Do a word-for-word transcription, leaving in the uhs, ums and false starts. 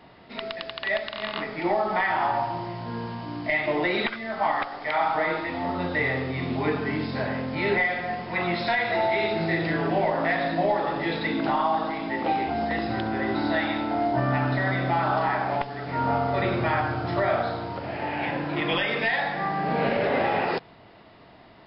Confess Him with your mouth and believe in your heart that God raised Him from the dead, you would be saved. You have, when you say that Jesus is your Lord, that's more than just acknowledging that He existed, but it's saying, I'm turning my life over to Him. I'm putting my trust in Him. You believe that?